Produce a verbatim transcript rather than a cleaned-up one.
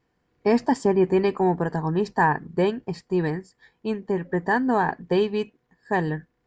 Esta serie tiene como protagonista a Dane Stevens interpretando a David Heller.